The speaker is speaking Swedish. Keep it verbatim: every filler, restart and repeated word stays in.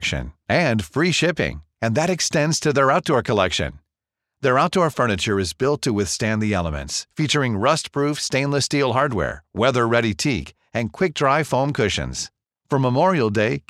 collection and free shipping, and that extends to their outdoor collection. Their outdoor furniture is built to withstand the elements, featuring rust-proof stainless steel hardware, weather-ready teak, and quick-dry foam cushions. For Memorial Day,